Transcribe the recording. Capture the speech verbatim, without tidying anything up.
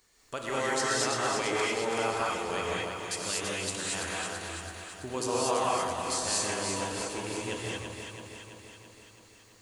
But yours is not the way for the highway, explained Mister Hammond, who was alarmed, standing and looking at him.